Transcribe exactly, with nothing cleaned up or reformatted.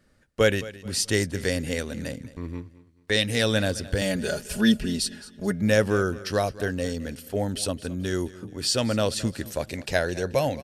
but it stayed the Van Halen name. Mm-hmm. Van Halen as a band, a three-piece, would never drop their name and form something new with someone else who could fucking carry their bone.